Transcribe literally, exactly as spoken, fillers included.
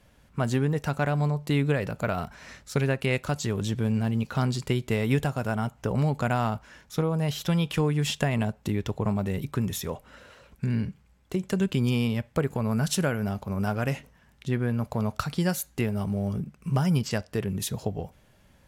まあ自分で宝物っていうぐらいだから、それだけ価値を自分なりに感じていて豊かだなって思うから、それをね、人に共有したいなっていうところまで行くんですよ。うん。っていった時に、やっぱりこのナチュラルなこの流れ、自分のこの書き出すっていうのはもう毎日やってるんですよ、ほぼ。